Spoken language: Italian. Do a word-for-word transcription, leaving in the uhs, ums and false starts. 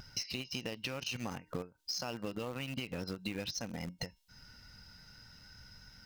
scritti da George Michael, salvo dove indicato diversamente.